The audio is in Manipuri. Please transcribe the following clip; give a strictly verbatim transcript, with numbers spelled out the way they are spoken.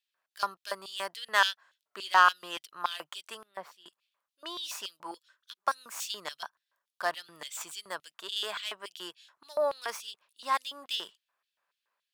ꯀꯝꯄꯅꯤ ꯑꯗꯨꯅ ꯄꯤꯔꯥꯃꯤꯗ ꯃꯥꯔꯀꯦꯇꯤꯡ ꯑꯁꯤ ꯃꯤꯁꯤꯡꯕꯨ ꯑꯄꯪ ꯁꯤꯅꯕ ꯀꯔꯝꯅ ꯁꯤꯖꯤꯟꯅꯕꯒꯦ ꯍꯥꯏꯕꯒꯤ ꯃꯑꯣꯡ ꯑꯁꯤ ꯌꯥꯅꯤꯡꯗꯦ꯫